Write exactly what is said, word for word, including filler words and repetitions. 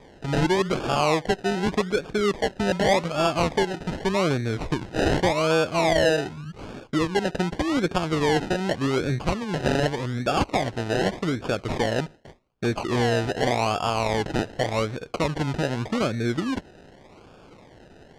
noted how quickly we could get to talking about uh, our favorite Pokemon in this. So, uh, we're going to continue the conversation that we were intending to have in that part of this week's episode, which is uh, our Quentin Tarantino movies.